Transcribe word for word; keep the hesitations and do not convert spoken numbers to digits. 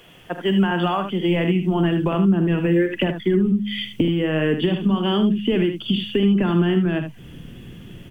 Catherine Major qui réalise mon album, ma merveilleuse Catherine, et euh, Jeff Morin aussi, avec qui je signe quand même euh,